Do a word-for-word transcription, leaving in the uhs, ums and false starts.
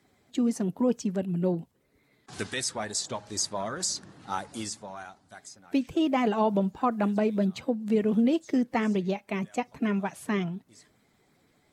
ជួយសង្គ្រោះជីវិតមនុស្ស The best way to stop this virus uh, is via vaccination. វិធីដែលល្អបំផុតដើម្បីបញ្ឈប់វីរុសនេះគឺតាមរយៈការចាក់ថ្នាំវ៉ាក់សាំង